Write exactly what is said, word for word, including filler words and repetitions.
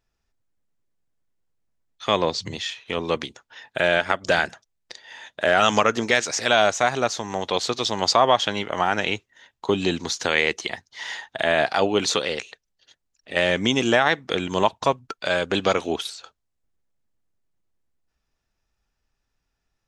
خلاص ماشي، يلا بينا. أه هبدأ أنا. أه أنا المرة دي مجهز أسئلة سهلة ثم متوسطة ثم صعبة عشان يبقى معانا إيه، كل المستويات يعني. أه أول سؤال. أه مين اللاعب الملقب أه بالبرغوث؟